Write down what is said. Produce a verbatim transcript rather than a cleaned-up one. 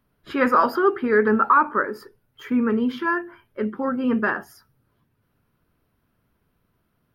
She has also appeared in the operas "Treemonisha" and "Porgy and Bess".